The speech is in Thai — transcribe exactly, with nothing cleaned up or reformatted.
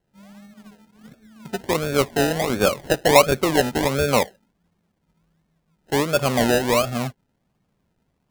ทุกคนจะซื้อมาอีกอะช็อกโกแลตในตู้เย็นก็ยังไม่หมดซื้อมาทำมาเยอะๆฮะ